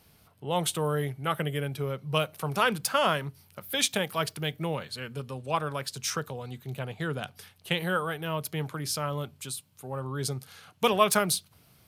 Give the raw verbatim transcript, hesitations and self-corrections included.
Long story, not going to get into it, but from time to time, a fish tank likes to make noise. The, the water likes to trickle, and you can kind of hear that. Can't hear it right now. It's being pretty silent just for whatever reason. But a lot of times,